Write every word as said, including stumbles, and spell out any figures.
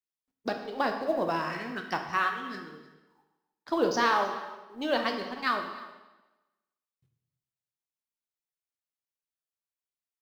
Bật những bài cũ của bà ấy mà cảm thán mà không hiểu sao như là hai người khác nhau.